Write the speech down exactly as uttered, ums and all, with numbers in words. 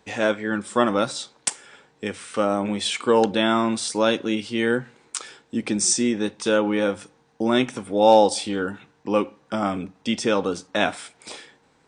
we have here in front of us. If um, we scroll down slightly here, you can see that uh, we have length of walls here um, detailed as F.